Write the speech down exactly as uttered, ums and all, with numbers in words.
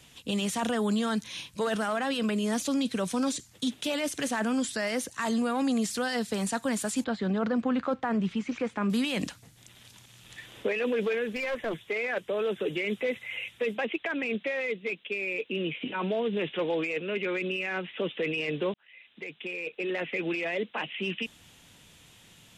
en esa reunión. Gobernadora, bienvenida a estos micrófonos. ¿Y qué le expresaron ustedes al nuevo ministro de Defensa con esta situación de orden público tan difícil que están viviendo? Bueno, muy buenos días a usted, a todos los oyentes. Pues básicamente desde que iniciamos nuestro gobierno yo venía sosteniendo de que en la seguridad del Pacífico